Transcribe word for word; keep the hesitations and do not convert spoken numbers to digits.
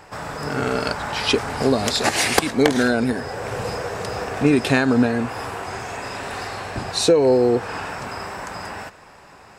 Uh, shit, hold on a second. I keep moving around here. Need a cameraman. So,